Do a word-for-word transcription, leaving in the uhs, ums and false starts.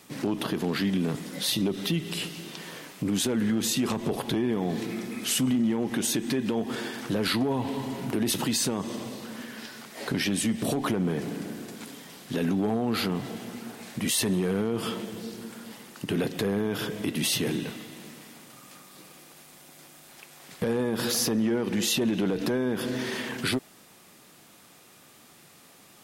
autre évangile synoptique, nous a lui aussi rapporté en soulignant que c'était dans la joie de l'Esprit Saint que Jésus proclamait la louange du Seigneur de la terre et du ciel. Père, Seigneur du ciel et de la terre, je